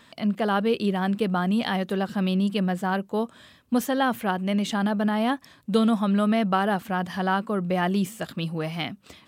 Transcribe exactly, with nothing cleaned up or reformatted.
इनकलाब ईरान के बानी आयतुल्लाह ख़मीनी के मज़ार को मुसल्लह अफराद ने निशाना बनाया। दोनों हमलों में बारह अफराद हलाक और बयालीस ज़ख्मी हुए हैं।